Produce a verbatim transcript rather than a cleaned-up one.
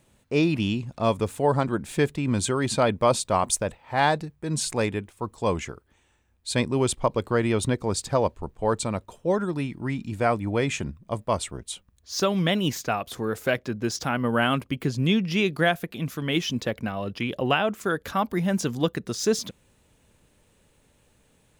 eighty of the four hundred fifty Missouri-side bus stops that had been slated for closure. Saint Louis Public Radio's Nicholas Telep reports on a quarterly re-evaluation of bus routes. So many stops were affected this time around because new geographic information technology allowed for a comprehensive look at the system.